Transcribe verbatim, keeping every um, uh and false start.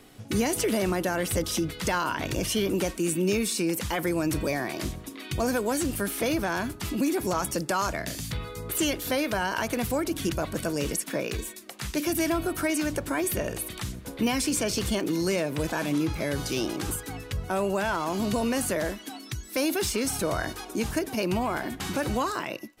Yesterday, my daughter said she'd die if she didn't get these new shoes everyone's wearing. Well, if it wasn't for Fava, we'd have lost a daughter. See, at Fava, I can afford to keep up with the latest craze because they don't go crazy with the prices. Now she says she can't live without a new pair of jeans. Oh well, we'll miss her. Fava Shoe Store. You could pay more, but why?